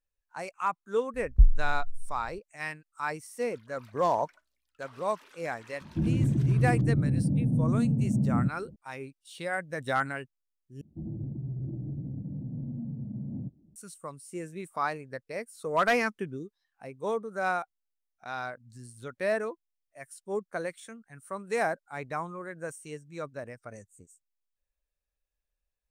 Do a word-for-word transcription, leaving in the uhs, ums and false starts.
I uploaded the file and I said the Grok, the Grok A I, that please rewrite the manuscript following this journal. I shared the journal from C S V file in the text. So what I have to do, I go to the uh, Zotero export collection, and from there I downloaded the C S V of the references.